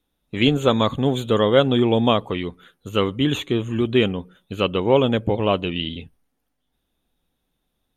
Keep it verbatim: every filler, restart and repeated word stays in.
Він замахнув здоровенною ломакою, завбільшки в людину, й задоволене погладив її.